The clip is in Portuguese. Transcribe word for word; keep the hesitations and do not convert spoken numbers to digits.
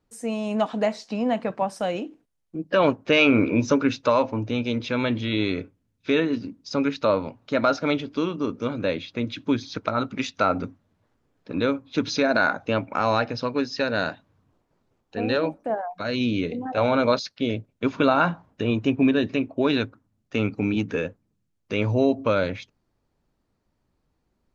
assim, nordestina que eu possa ir? Então, tem em São Cristóvão, tem o que a gente chama de Feira de São Cristóvão, que é basicamente tudo do, do Nordeste. Tem, tipo, separado por estado, entendeu? Tipo, Ceará, tem a, a lá que é só coisa do Ceará, entendeu? Eita, Bahia. que Então é um maravilha. negócio que. Eu fui lá, tem, tem comida, tem coisa, tem comida, tem roupas,